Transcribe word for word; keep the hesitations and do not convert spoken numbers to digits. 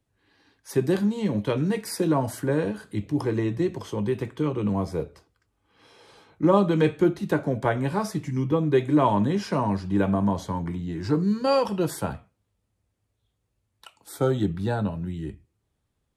Ces derniers ont un excellent flair et pourraient l'aider pour son détecteur de noisettes. « L'un de mes petits t'accompagnera si tu nous donnes des glands en échange, » dit la maman sanglier. « Je meurs de faim. » Feuille est bien ennuyée.